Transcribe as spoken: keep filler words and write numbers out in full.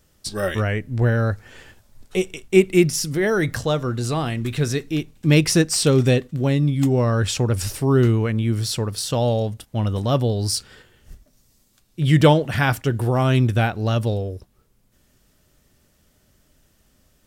right? Right, where it, it it's very clever design because it, it makes it so that when you are sort of through and you've sort of solved one of the levels, you don't have to grind that level